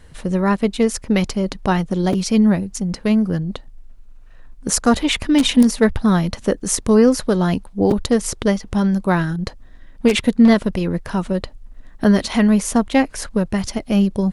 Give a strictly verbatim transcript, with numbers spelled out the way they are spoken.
for the ravages committed by the late inroads into England. The Scottish commissioners replied that the spoils were like water split upon the ground, which could never be recovered, and that Henry's subjects were better able